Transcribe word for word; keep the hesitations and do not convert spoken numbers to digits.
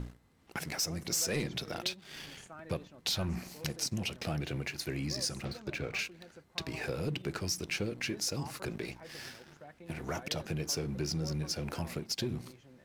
I think has something to say into that. But um, it's not a climate in which it's very easy sometimes for the church to be heard, because the church itself can be you know, wrapped up in its own business and its own conflicts too.